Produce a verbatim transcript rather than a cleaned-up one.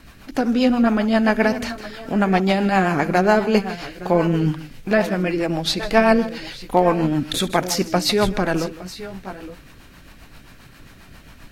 También una mañana grata, una mañana agradable con la efeméride musical, con su participación para los